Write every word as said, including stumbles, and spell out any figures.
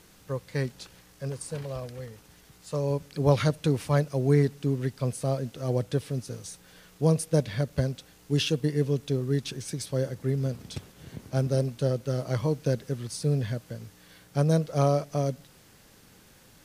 brocade in a similar way. So we'll have to find a way to reconcile our differences. Once that happened, we should be able to reach a ceasefire agreement. And then the, the, I hope that it will soon happen. And then uh, uh,